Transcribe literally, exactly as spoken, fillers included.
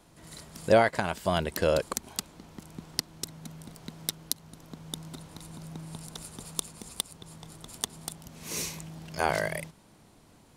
They are kind of fun to cook. Alright.